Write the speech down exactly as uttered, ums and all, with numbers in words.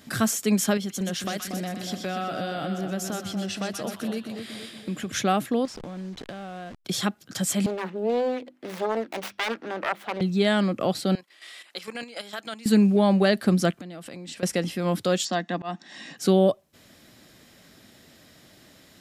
Krass Ding, das habe ich jetzt in der Schweiz gemerkt. Ich habe ja äh, an Silvester habe ich in der Schweiz aufgelegt, im Club Schlaflos. Und äh, ich habe tatsächlich noch nie so einen entspannten und auch familiären und auch so ein, ich, wurde noch nie, ich hatte noch nie so ein warm Welcome, sagt man ja auf Englisch. Ich weiß gar nicht, wie man auf Deutsch sagt, aber so